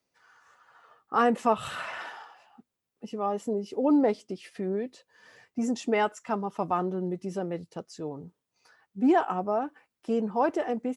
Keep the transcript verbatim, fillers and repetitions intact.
einfach, ich weiß nicht, ohnmächtig fühlt, diesen Schmerz kann man verwandeln mit dieser Meditation. Wir aber gehen heute ein bisschen